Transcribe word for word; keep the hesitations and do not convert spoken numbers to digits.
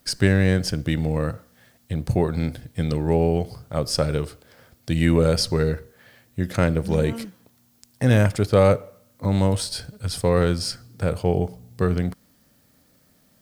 experience and be more important in the role outside of the U S where you're kind of like yeah. an afterthought almost as far as that whole birthing